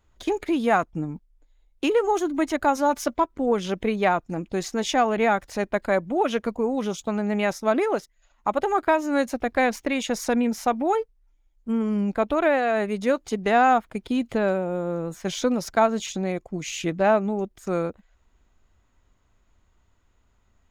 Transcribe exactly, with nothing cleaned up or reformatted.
таким приятным. Или, может быть, оказаться попозже приятным. То есть сначала реакция такая: боже, какой ужас, что она на меня свалилась, а потом оказывается такая встреча с самим собой, которая ведет тебя в какие-то совершенно сказочные кущи, да, ну вот